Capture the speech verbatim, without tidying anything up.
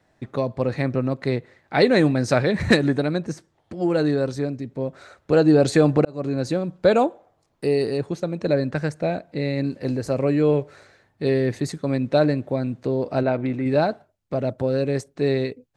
Y co- por ejemplo, ¿no? Que ahí no hay un mensaje, literalmente es pura diversión, tipo, pura diversión, pura coordinación, pero eh, eh, justamente la ventaja está en el desarrollo eh, físico-mental en cuanto a la habilidad para poder este